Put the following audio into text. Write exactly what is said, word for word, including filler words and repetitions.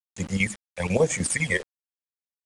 the geese, and once you see it,